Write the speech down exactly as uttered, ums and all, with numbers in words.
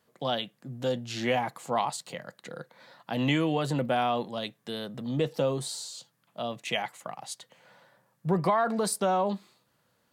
like the Jack Frost character. I knew it wasn't about like the, the mythos of Jack Frost. Regardless, though,